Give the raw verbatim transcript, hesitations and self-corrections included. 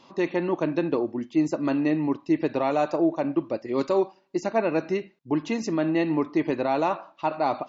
kennuu kan danda'u bulchiinsa manneen murtii federaalaa ta'uu kan dubbate yoo ta'u isa kana irratti bulchiinsi manneen murtii federaalaa har'aaf